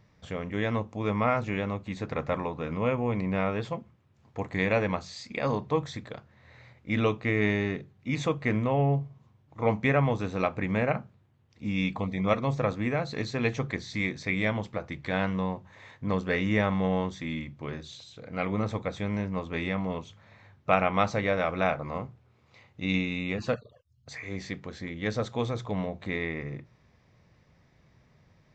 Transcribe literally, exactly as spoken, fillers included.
Yo ya no pude más, yo ya no quise tratarlo de nuevo ni nada de eso, porque era demasiado tóxica. Y lo que hizo que no rompiéramos desde la primera y continuar nuestras vidas es el hecho que sí, seguíamos platicando, nos veíamos y pues en algunas ocasiones nos veíamos para más allá de hablar, ¿no? Y esa, sí, sí, pues sí, y esas cosas como que